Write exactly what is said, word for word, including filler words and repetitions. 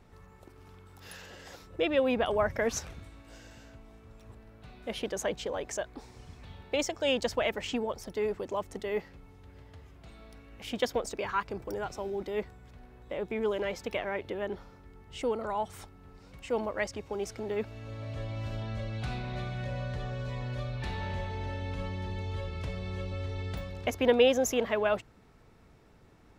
Maybe a wee bit of workers, if she decides she likes it. Basically, just whatever she wants to do, we'd love to do. If she just wants to be a hacking pony, that's all we'll do. It would be really nice to get her out doing, showing her off, showing what rescue ponies can do. It's been amazing seeing how well